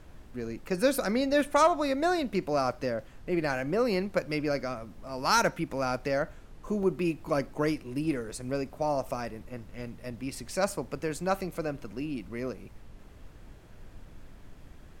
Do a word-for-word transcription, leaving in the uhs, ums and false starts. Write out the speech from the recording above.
really, because there's, I mean, there's probably a million people out there, maybe not a million, but maybe like a, a lot of people out there who would be like great leaders and really qualified and, and, and, and be successful, but there's nothing for them to lead, really.